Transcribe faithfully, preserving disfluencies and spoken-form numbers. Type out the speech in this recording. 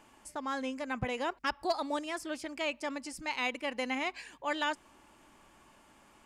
इस्तेमाल नहीं करना पड़ेगा। आपको अमोनिया सोल्यूशन का एक चम्मच इसमें ऐड कर देना है और लास्ट